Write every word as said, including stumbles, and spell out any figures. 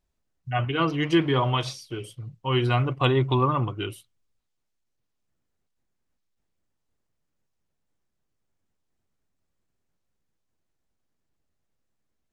Ya biraz yüce bir amaç istiyorsun. O yüzden de parayı kullanır mı diyorsun?